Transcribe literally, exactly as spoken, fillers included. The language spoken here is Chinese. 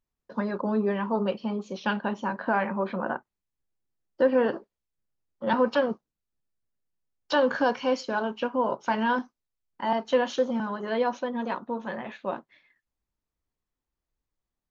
同一个公寓，然后每天一起上课下课，然后什么的，就是然后正正课开学了之后，反正哎这个事情我觉得要分成两部分来说。